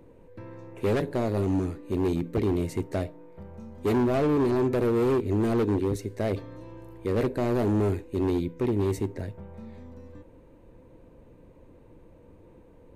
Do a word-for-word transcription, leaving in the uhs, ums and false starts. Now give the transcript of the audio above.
எதற்காக அம்மா என்னை இப்படி நேசித்தாய்? என் வாழ்வு நலம் பெறவே என்னாலும் யோசித்தாய். எதற்காக அம்மா என்னை இப்படி நேசித்தாய்?